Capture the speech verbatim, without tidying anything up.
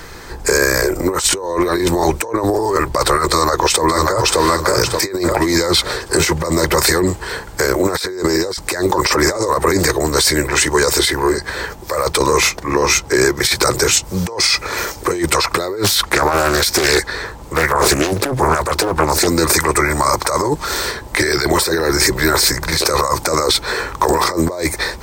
Eh, nuestro organismo autónomo, el Patronato de la Costa Blanca, Costa Blanca eh, tiene incluidas en su plan de actuación eh, una serie de medidas que han consolidado a la provincia como un destino inclusivo y accesible para todos los eh, visitantes. Dos proyectos claves que avalan este reconocimiento: por una parte, la promoción del cicloturismo adaptado, que demuestra que las disciplinas ciclistas adaptadas como el handbike